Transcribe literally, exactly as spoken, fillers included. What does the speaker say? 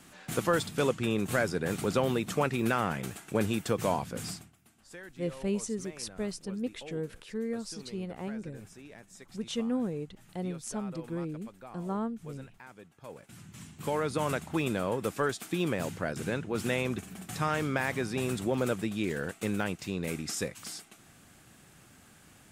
The first Philippine president was only twenty-nine when he took office. Their faces expressed a mixture of curiosity and anger, which annoyed and, in some degree, alarmed me. Corazon Aquino, the first female president, was named Time magazine's Woman of the Year in nineteen eighty-six.